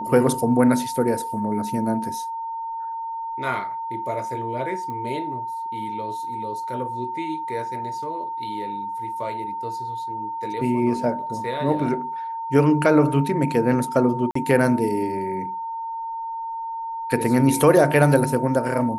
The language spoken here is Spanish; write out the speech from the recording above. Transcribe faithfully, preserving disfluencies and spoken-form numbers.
juegos con buenas historias como lo hacían antes. Nah, y para celulares menos. Y los, y los Call of Duty que hacen eso, y el Free Fire y todos esos en Sí, teléfono, en lo que exacto. sea, No, pues yo, ya. yo en Call of Duty me quedé en los Call of Duty que eran de, que De tenían zombies. historia, que eran de la Segunda Guerra Mundial.